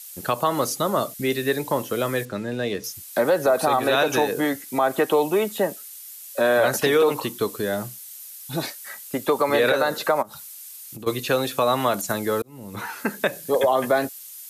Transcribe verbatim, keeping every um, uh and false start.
Kapanmasın ama verilerin kontrolü Amerika'nın eline geçsin. Evet zaten Yoksa Amerika güzeldi. Çok büyük market olduğu için. E, ben seviyordum TikTok... TikTok'u ya. TikTok Amerika'dan çıkamaz. Doggy Challenge falan vardı, sen gördün mü onu? Yok abi ben